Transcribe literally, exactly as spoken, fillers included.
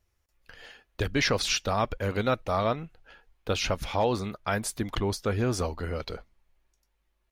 Der Bischofsstab erinnert daran, dass Schaffhausen einst dem Kloster Hirsau gehörte.